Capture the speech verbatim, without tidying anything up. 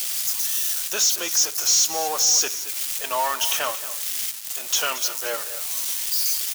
This makes it the smallest city in Orange County in terms of area.